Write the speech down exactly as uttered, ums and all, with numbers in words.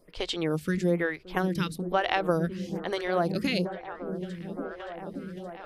your kitchen, your refrigerator, your countertops, whatever. And then you're like, okay,